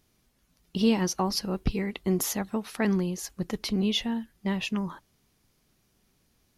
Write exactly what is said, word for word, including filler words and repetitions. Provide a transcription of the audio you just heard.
He has also appeared in several friendlies with the Tunisia national.